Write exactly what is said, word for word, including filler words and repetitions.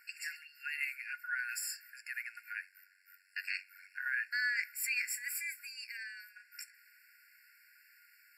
Control lighting apparatus is getting in the way. Okay. All right. Uh, so yeah, so this is the um.